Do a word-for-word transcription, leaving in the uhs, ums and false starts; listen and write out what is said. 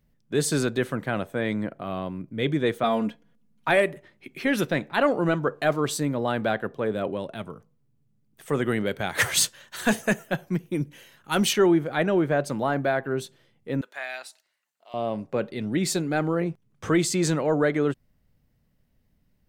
This is a different kind of thing. Um, maybe they found... I had. Here's the thing. I don't remember ever seeing a linebacker play that well ever for the Green Bay Packers. I mean, I'm sure we've... I know we've had some linebackers in the past, um, but in recent memory, preseason or regular